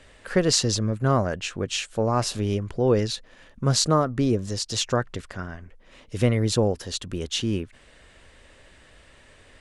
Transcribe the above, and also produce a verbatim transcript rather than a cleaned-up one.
Criticism of knowledge, which philosophy employs, must not be of this destructive kind, if any result is to be achieved.